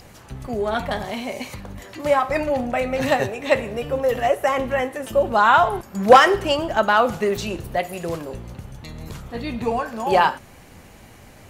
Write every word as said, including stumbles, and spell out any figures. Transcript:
कुआं कहाँ है? मैं यहाँ पे मुंबई में घर नहीं खरीदने को मिल रहा है, San Francisco. Wow. One thing about Diljit that we don't know. That you don't know? Yeah.